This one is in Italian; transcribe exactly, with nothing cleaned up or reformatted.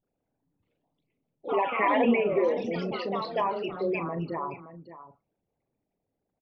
La carne e i vermi sono stati poi mangiati.